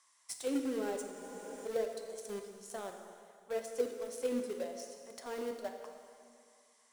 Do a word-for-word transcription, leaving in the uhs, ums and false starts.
Stray blue eyes below to the sinking sun rested or seemed to rest a tiny black